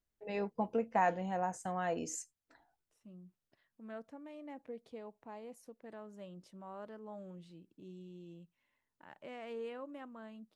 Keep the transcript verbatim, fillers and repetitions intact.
meio complicado em relação a isso. Sim. O meu também, né? Porque o pai é super ausente, mora longe e ah, é eu, minha mãe